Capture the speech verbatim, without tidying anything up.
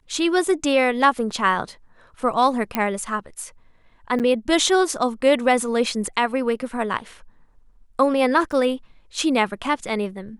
She was a dear, loving child, for all her careless habits, and made bushels of good resolutions every week of her life. Only unluckily, she never kept any of them.